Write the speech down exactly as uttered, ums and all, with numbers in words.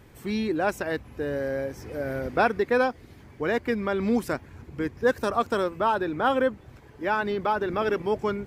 في لسعه برد كده ولكن ملموسه، بتكتر اكتر بعد المغرب. يعني بعد المغرب ممكن